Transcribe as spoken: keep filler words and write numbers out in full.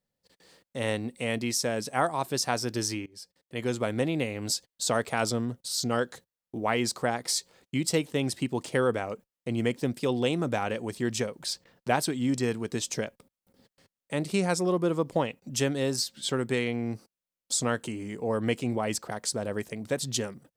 And Andy says, our office has a disease, and it goes by many names: sarcasm, snark, wisecracks. You take things people care about, and you make them feel lame about it with your jokes. That's what you did with this trip. And he has a little bit of a point. Jim is sort of being snarky or making wisecracks about everything. But that's Jim.